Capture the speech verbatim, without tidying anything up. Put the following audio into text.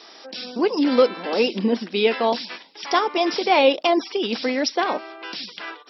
Wouldn't you look great in this vehicle? Stop in today and see for yourself.